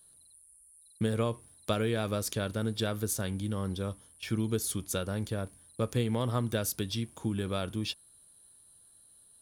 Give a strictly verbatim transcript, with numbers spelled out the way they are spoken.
مهراب برای عوض کردن جو سنگین آنجا شروع به سوت زدن کرد و پیمان هم دست به جیب کوله بردوش